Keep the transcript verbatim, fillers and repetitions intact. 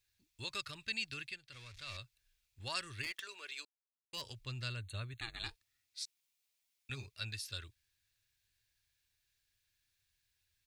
ఒక కంపెనీ దొరికిన తర్వాత వారు రేట్లు మరియు ఒప్పందాల జాబితాను అందిస్తారు.